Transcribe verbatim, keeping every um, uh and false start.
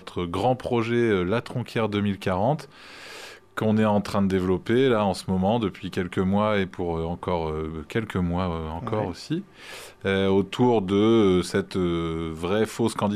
Notre grand projet La Tronquière deux mille quarante qu'on est en train de développer là en ce moment depuis quelques mois et pour encore euh, quelques mois euh, encore ouais. aussi euh, autour de euh, cette euh, vraie fausse candidature